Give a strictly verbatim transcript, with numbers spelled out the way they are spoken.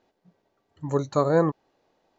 вольтарен